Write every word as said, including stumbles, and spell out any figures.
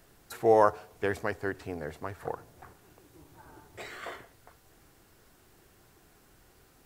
four, there's my thirteen, there's my four.